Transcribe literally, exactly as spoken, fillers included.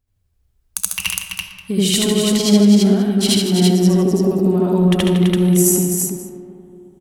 Ekitongole ky'Amima kivunaanyizibwa ku kukuuma obutonde bw'ensi.